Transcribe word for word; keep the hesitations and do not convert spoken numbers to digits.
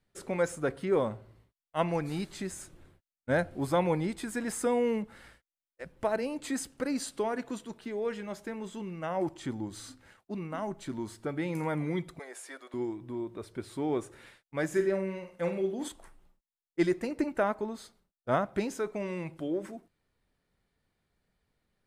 como essa daqui, ó, amonites, né? Os amonites, eles são é, parentes pré-históricos do que hoje nós temos o Nautilus. O Nautilus também não é muito conhecido do, do, das pessoas, mas ele é um, é um molusco. Ele tem tentáculos, tá? Pensa com um polvo.